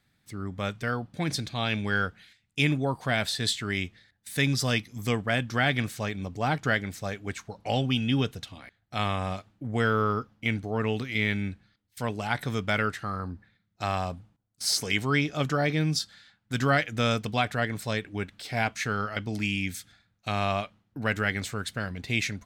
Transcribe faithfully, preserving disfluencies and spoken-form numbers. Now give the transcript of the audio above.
through, but there are points in time where in Warcraft's history, things like the Red Dragonflight and the Black Dragonflight, which were all we knew at the time, uh, were embroiled in, for lack of a better term, uh, slavery of dragons. The dra- the the Black Dragonflight would capture, I believe, uh, red dragons for experimentation